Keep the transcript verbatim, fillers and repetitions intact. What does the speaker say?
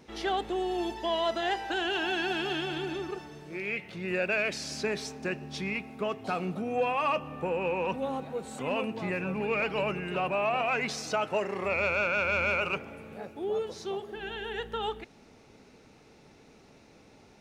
Yo tu padecer. ¿Y quién es este chico tan guapo? Guapo, sí, con quien luego la vais a correr. Un sujeto que